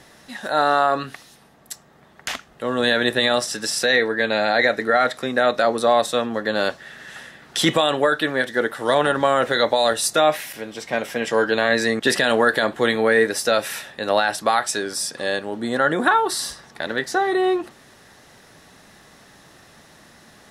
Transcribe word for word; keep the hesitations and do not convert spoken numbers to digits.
Um, don't really have anything else to just say. We're gonna. I got the garage cleaned out. That was awesome. We're gonna keep on working. We have to go to Corona tomorrow to pick up all our stuff and just kind of finish organizing. Just kind of work on putting away the stuff in the last boxes, and we'll be in our new house. It's kind of exciting.